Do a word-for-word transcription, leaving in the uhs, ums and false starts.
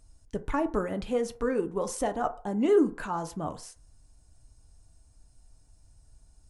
The Piper and his brood will set up a new cosmos.